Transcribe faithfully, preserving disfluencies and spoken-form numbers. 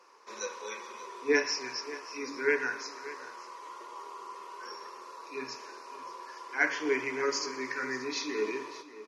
Is that boy for you? Yes, yes, yes. He's very nice, very nice. Yes, yes. Actually, he wants to become initiated.